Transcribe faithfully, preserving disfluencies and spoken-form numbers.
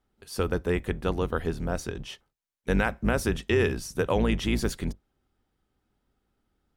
so that they could deliver his message. And that message is that only Jesus can